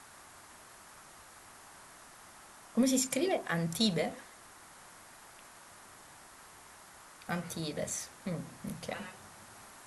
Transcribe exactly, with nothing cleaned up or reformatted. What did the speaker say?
Come si scrive? Antibe? Antibes. Mm, ok.